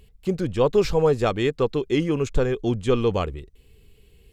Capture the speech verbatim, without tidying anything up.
কিন্তু যত সময় যাবে তত এই অনুষ্ঠানের ঔজ্জ্বল্য বাড়বে